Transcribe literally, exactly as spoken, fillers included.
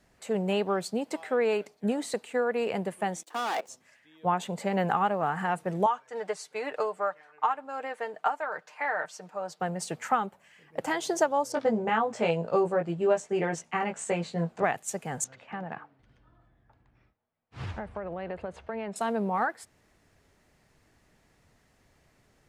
Two neighbors need to create new security and defense ties. Washington and Ottawa have been locked in a dispute over automotive and other tariffs imposed by Mister Trump. Tensions have also been mounting over the U S leader's annexation threats against Canada. All right, for the latest, let's bring in Simon Marks.